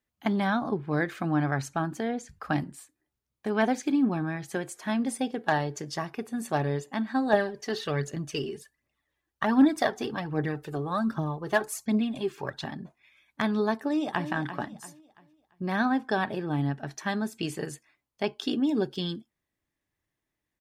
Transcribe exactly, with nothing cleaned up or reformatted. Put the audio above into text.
And now a word from one of our sponsors, Quince. The weather's getting warmer, so it's time to say goodbye to jackets and sweaters and hello to shorts and tees. I wanted to update my wardrobe for the long haul without spending a fortune. And luckily, I found Quince. Now I've got a lineup of timeless pieces that keep me looking